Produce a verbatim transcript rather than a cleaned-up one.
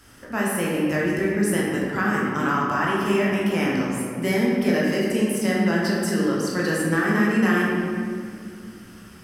By saving thirty-three percent with Prime on all body care and candles. Then get a fifteen stem bunch of tulips for just nine ninety-nine.